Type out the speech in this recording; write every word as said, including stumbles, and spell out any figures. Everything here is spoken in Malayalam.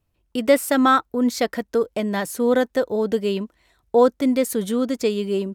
ഇദസ്സമാഉൻ ശഖത്തു എന്ന സൂറത്ത് ഓതുകയും ഓത്തിന്റെ സുജൂദ് ചെയ്യുകയും